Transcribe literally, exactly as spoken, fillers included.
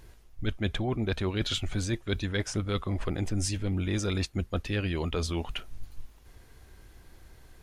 Mit Methoden der theoretischen Physik wird die Wechselwirkung von intensivem Laserlicht mit Materie untersucht.